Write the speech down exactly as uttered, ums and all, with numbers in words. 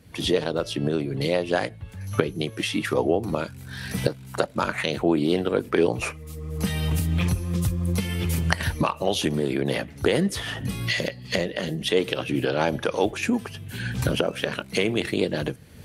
te zeggen dat ze miljonair zijn. Ik weet niet precies waarom, maar dat, dat maakt geen goede indruk bij ons. Maar als u miljonair bent, en, en zeker als u de ruimte ook zoekt, dan zou ik zeggen, emigreer naar de